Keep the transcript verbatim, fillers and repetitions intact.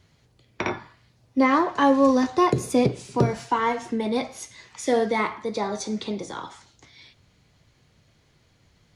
Now I will let that sit for five minutes so that the gelatin can dissolve.